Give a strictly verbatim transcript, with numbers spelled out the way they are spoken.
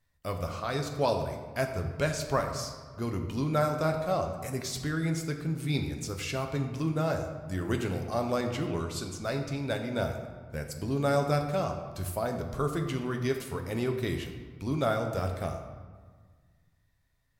of the highest quality at the best price. Go to Blue Nile dot com and experience the convenience of shopping Blue Nile, the original online jeweler since nineteen ninety-nine. That's Blue Nile dot com to find the perfect jewelry gift for any occasion. Blue Nile dot com.